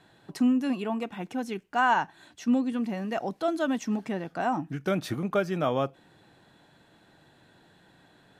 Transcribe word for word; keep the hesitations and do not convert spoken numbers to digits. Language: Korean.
등등 이런 게 밝혀질까 주목이 좀 되는데 어떤 점에 주목해야 될까요? 일단 지금까지 나왔